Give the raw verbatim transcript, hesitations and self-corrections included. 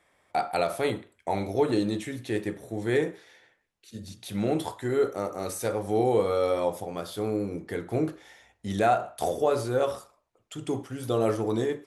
À, à la fin, il- en gros, il y a une étude qui a été prouvée qui, dit- qui montre que un, un cerveau euh, en formation ou quelconque, il a trois heures tout au plus dans la journée